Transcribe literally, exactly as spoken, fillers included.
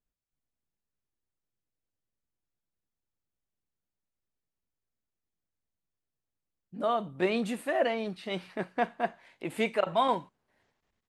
Nó, bem diferente, hein? E fica bom?